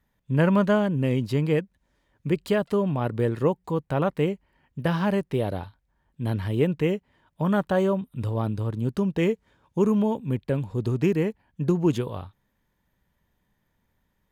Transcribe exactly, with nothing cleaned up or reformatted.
ᱱᱚᱨᱢᱚᱫᱟ ᱱᱟᱹᱭ ᱡᱮᱜᱮᱫ ᱵᱤᱠᱠᱷᱟᱛᱚ ᱢᱟᱨᱵᱮᱞ ᱨᱚᱠ ᱠᱚ ᱛᱟᱞᱟᱛᱮ ᱰᱟᱦᱟᱨ ᱮ ᱛᱮᱭᱟᱨᱟ, ᱱᱟᱱᱦᱟᱭᱮᱱᱛᱮ ᱚᱱᱟ ᱛᱟᱭᱚᱢ ᱫᱷᱳᱣᱟᱱ-ᱫᱷᱚᱨ ᱧᱩᱛᱩᱢ ᱛᱮ ᱩᱨᱩᱢᱚᱜ ᱢᱤᱫᱴᱟᱝ ᱦᱩᱫᱽᱦᱩᱫᱤ ᱨᱮ ᱰᱩᱵᱩᱡᱚᱜᱼᱟ ᱾